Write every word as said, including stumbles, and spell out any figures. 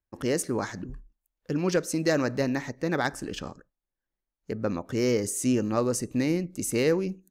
مقياس لوحده، الموجب س دي هنوديها الناحية التانية بعكس الإشارة، يبقى مقياس س ناقص اتنين تساوي